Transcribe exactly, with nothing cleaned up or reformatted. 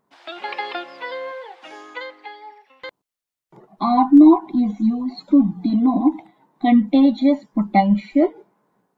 R naught is used to denote contagious potential.